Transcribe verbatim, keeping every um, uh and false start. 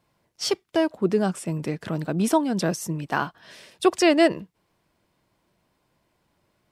십 대 고등학생들, 그러니까 미성년자였습니다. 쪽지에는